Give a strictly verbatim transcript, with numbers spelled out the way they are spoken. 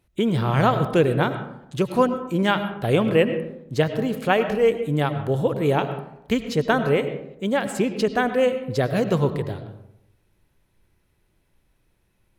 ᱤᱧ ᱦᱟᱦᱟᱲᱟᱜ ᱩᱛᱟᱹᱨ ᱮᱱᱟ ᱡᱚᱠᱷᱚᱱ ᱤᱧᱟᱹᱜ ᱛᱟᱭᱚᱢ ᱨᱮᱱ ᱡᱟᱛᱨᱤ ᱯᱷᱞᱟᱭᱤᱴ ᱨᱮ ᱤᱧᱟᱹᱜ ᱵᱚᱦᱚᱜ ᱨᱮᱭᱟᱜ ᱴᱷᱤᱠ ᱪᱮᱛᱟᱱ ᱨᱮ ᱤᱧᱟᱹᱜ ᱥᱤᱴ ᱪᱮᱛᱟᱱ ᱨᱮ ᱡᱟᱭᱜᱟᱭ ᱫᱚᱦᱚ ᱠᱮᱫᱟ ᱾